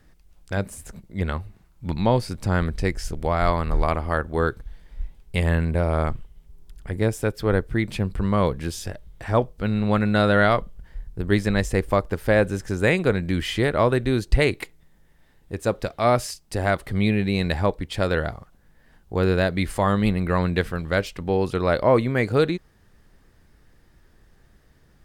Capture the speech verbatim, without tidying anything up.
That's, you know, but most of the time it takes a while and a lot of hard work. And uh, I guess that's what I preach and promote, just helping one another out. The reason I say fuck the feds is because they ain't going to do shit. All they do is take. It's up to us to have community and to help each other out. Whether that be farming and growing different vegetables, or like, oh, you make hoodies?